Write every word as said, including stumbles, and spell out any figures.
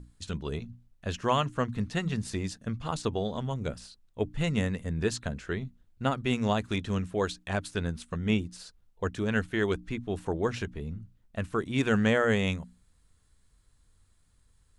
reasonably, as drawn from contingencies impossible among us. Opinion in this country, not being likely to enforce abstinence from meats, or to interfere with people for worshiping, and for either marrying